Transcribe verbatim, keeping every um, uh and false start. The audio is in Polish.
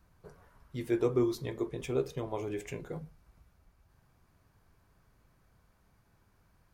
"I wydobył z niego pięcioletnią może dziewczynkę."